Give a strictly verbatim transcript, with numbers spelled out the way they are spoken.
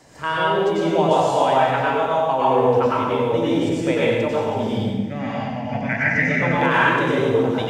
ทั้งจิมวอร์ซอยนะครับแล้วก็เปาโลคาปิเนตตี้ซึ่งเป็นเจ้าของทีมก็ต้องการที่จะอยู่ใน